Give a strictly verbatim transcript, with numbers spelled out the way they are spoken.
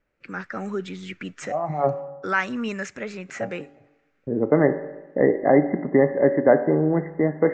marcar um rodízio de pizza Aham. lá em Minas pra gente saber. Exatamente. Aí, aí, tipo, tem, a cidade tem umas que tem as suas